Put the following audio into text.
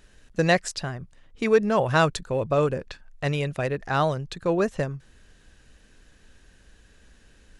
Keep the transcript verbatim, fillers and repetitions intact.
The next time, he would know how to go about it, and he invited Alan to go with him.